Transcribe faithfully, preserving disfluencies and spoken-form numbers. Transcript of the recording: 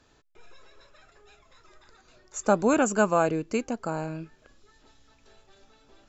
с тобой разговариваю ты такая